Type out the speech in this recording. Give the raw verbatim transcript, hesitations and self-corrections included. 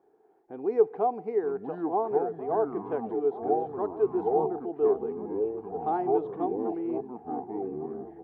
And we have come here to honor the architect who has constructed this wonderful building. The time has come for me